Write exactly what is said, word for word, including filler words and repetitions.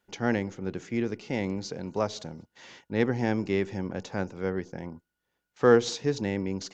turning from the defeat of the kings, and blessed him. And Abraham gave him a tenth of everything. First, his name means